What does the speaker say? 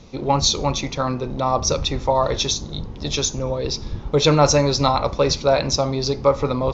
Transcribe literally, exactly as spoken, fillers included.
once once you turn the knobs up too far, it's just it's just noise. Which I'm not saying there's not a place for that in some music, but for the most